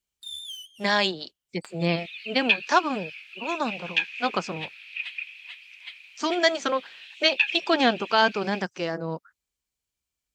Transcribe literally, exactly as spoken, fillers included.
ないですね。でも多分、どうなんだろう。なんかそのそんなにその、ね、ひこにゃんとか、あとなんだっけ、あの